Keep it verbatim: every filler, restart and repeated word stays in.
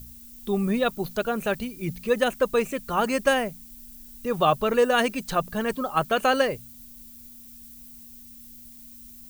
तुम्ही या पुस्तकांसाठी इतके जास्त पैसे का घेताय? ते वापरलेलं आहे की छापखान्यातून आताच आलंय?